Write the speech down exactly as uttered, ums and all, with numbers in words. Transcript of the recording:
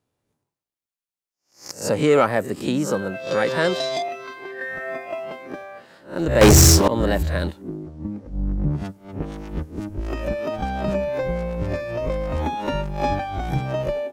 So here I have the keys on the right hand and the bass on the left hand.